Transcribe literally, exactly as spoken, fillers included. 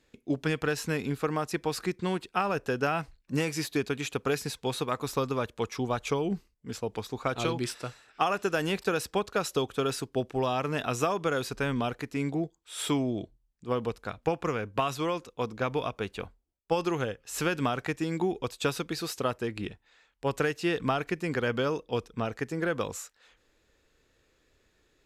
úplne presné informácie poskytnúť, ale teda neexistuje totižto presný spôsob, ako sledovať počúvačov, myslel poslucháčov, Albista. Ale teda niektoré z podcastov, ktoré sú populárne a zaoberajú sa témou marketingu, sú dvojbodka. Poprvé Buzzworld od Gabo a Peťo. Po druhé Svet marketingu od časopisu Stratégie. Po tretie Marketing Rebel od Marketing Rebels.